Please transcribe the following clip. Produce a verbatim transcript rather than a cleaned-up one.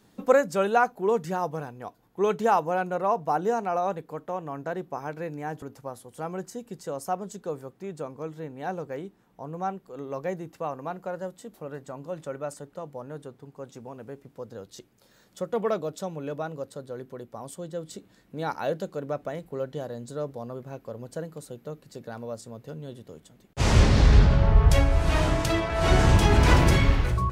जलिला कुलोढिया अभयारण्य कुलोढिया अभयारण्यर बालियानाल निकट नंडारी पहाड़ में निआं जुड़ुवा सूचना मिली। किसी असामाजिक व्यक्ति जंगल में निआं लगाई अनुमान लगाई देथिबा अनुमान करा जाउछि। फल जंगल जलिबा सहित वन्य जंतुओं जीवन एवं विपद में अच्छी। छोट बड़ गछ मूल्यवान गछ जली पोड़ी पाउंस हो जाउछि। निआं आयत्त करबा पई कुलोढिया रेंजर वन विभाग कर्मचारी सहित किसी ग्रामवासी नियोजित होइछन्ति।